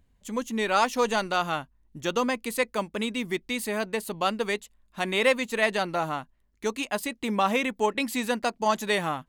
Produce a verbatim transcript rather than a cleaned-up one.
ਸੱਚਮੁੱਚ ਨਿਰਾਸ਼ ਹੋ ਜਾਂਦਾ ਹਾਂ ਜਦੋਂ ਮੈਂ ਕਿਸੇ ਕੰਪਨੀ ਦੀ ਵਿੱਤੀ ਸਿਹਤ ਦੇ ਸੰਬੰਧ ਵਿੱਚ ਹਨੇਰੇ ਵਿੱਚ ਰਹਿ ਜਾਂਦਾ ਹਾਂ ਕਿਉਂਕਿ ਅਸੀਂ ਤਿਮਾਹੀ ਰਿਪੋਰਟਿੰਗ ਸੀਜ਼ਨ ਤੱਕ ਪਹੁੰਚਦੇ ਹਾਂ।